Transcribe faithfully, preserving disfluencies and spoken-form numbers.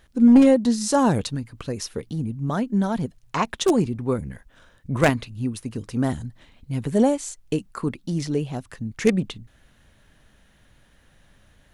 The mere desire to make a place for Enid might not have actuated Werner, granting he was the guilty man. Nevertheless, it could easily have contributed.